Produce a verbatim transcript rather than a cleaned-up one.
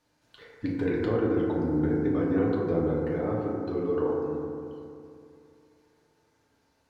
Il territorio del comune è bagnato dalla Gave d'Oloron.